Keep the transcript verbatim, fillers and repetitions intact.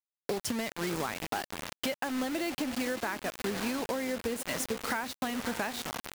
Ultimate Rewind button. Get unlimited computer backup for you or your business with CrashPlan Professional.